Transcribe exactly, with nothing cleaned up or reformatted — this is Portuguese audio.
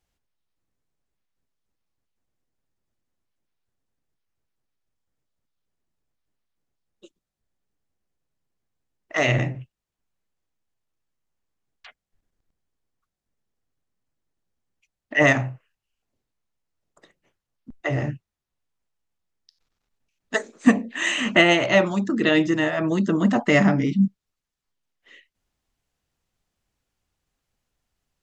É, é, é. É, é muito grande, né? É muito, muita terra mesmo.